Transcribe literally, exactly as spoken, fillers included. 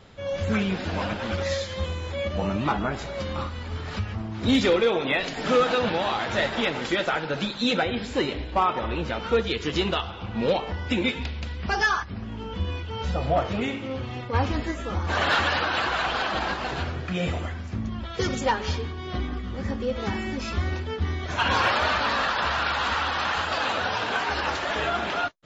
辉煌的历史，我们慢慢讲啊。一九六五年，戈登·摩尔在《电子学》杂志的第一百一十四页发表了影响科技至今的摩尔定律。报告。知道摩尔定律？我要上厕所。憋一会儿。对不起，老师，我可憋不了四十年。